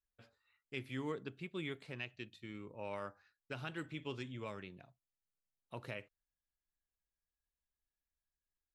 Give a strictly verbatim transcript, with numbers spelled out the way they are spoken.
if you're the people you're connected to are the hundred people that you already know. Okay.